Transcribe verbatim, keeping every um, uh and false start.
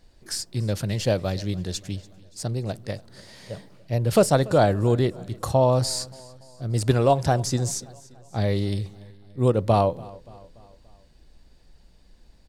in the financial advisory industry, something like that. Yeah. And the first article, I wrote it because um, it's been a long time since I wrote about